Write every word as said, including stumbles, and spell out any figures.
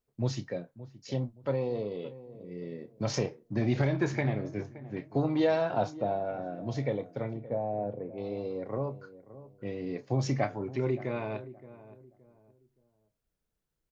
música, siempre, eh, no sé, de diferentes géneros, desde cumbia hasta música electrónica, reggae, rock, eh, música folclórica.